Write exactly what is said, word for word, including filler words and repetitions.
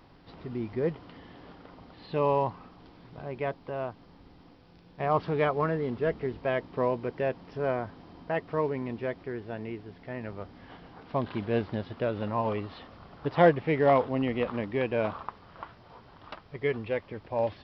to be good. So I got uh, I also got one of the injectors back probed, but that uh, back probing injectors on these is kind of a funky business. It doesn't always, it's hard to figure out when you're getting a good uh, a good injector pulse.